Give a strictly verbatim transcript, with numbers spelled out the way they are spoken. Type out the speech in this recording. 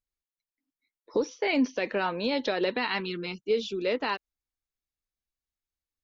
پست اینستاگرامی جالب امیرمهدی ژوله در